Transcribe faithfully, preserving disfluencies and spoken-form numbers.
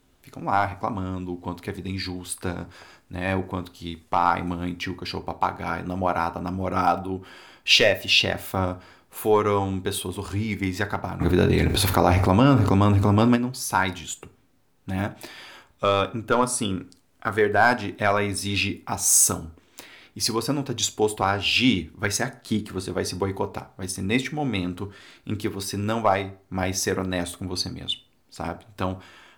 ficam lá reclamando o quanto que a vida é injusta, né? O quanto que pai, mãe, tio, cachorro, papagaio, namorada, namorado, chefe, chefa foram pessoas horríveis e acabaram com a vida dele. A pessoa fica lá reclamando, reclamando, reclamando, mas não sai disto, né? Uh, então, assim, a verdade, ela exige ação. E se você não está disposto a agir, vai ser aqui que você vai se boicotar. Vai ser neste momento em que você não vai mais ser honesto com você mesmo, sabe? Então,